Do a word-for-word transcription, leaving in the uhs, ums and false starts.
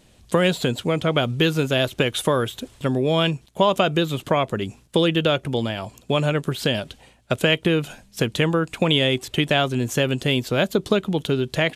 For instance, we're going to talk about business aspects first. Number one, qualified business property, fully deductible now, one hundred percent. Effective September twenty-eighth, two thousand seventeen. So that's applicable to the tax